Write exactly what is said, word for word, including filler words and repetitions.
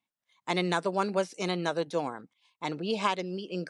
and another one was in another dorm. And we had a meet and